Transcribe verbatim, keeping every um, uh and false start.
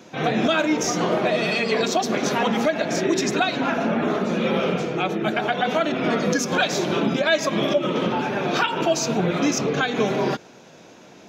married uh, suspects or defendants, which is lying. I've, I, I found it a disgrace in the eyes of the public. How possible this kind of